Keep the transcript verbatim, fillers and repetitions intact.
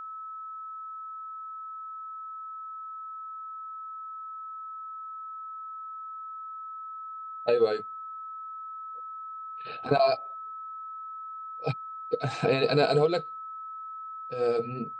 ايوه ايوه. انا يعني انا انا هقول لك،